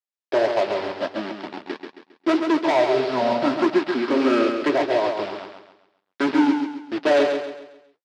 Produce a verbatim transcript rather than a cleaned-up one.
都还有一个那最不好的是说，它就是提供了非常多的，但是你在